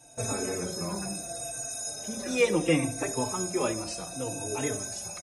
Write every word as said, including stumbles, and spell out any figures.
ピーピーエー の件、結構反響ありました。どうもありがとうございました。